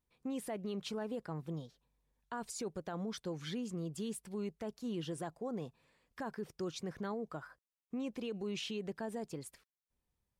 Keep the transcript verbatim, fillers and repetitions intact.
ни с одним человеком в ней. А все потому, что в жизни действуют такие же законы, как и в точных науках, не требующие доказательств.